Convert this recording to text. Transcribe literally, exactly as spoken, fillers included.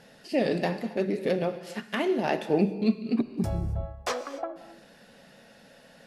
Schön, danke für die schöne Einleitung.